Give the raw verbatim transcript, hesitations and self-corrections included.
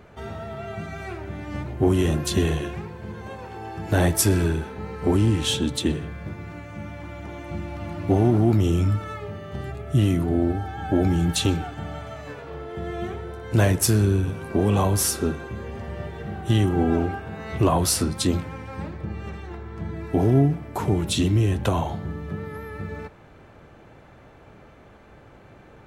无眼界乃至无意识界，无无明，亦无无明尽，乃至无老死，亦无老死尽，无苦集灭道。